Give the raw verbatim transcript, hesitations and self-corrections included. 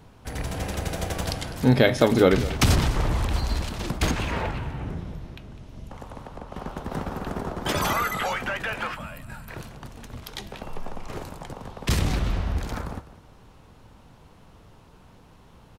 Okay, someone's got him. Hardpoint identified.